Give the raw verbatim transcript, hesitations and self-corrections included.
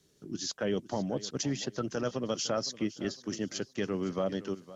uzyskają pomoc. Oczywiście ten telefon warszawski jest później przekierowywany tu